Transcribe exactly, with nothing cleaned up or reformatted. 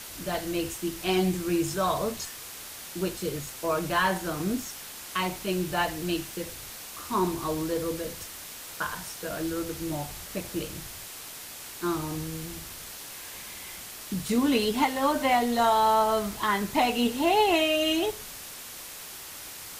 that makes the end result, which is orgasms, I think that makes it come a little bit faster, a little bit more quickly. Um, Julie, hello there, love. And Peggy, hey.